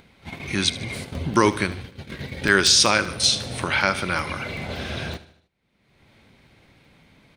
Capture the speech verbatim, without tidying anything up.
is broken. There is silence for half an hour.